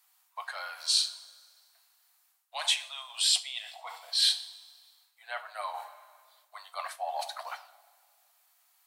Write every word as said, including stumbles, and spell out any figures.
Because once you lose speed and quickness, you never know when you're going to fall off the cliff.